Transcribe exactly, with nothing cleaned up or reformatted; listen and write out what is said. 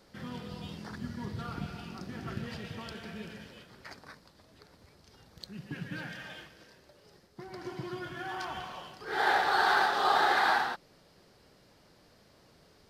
E contar a verdadeira história de Deus. E percebe? Vamos do por um ideal!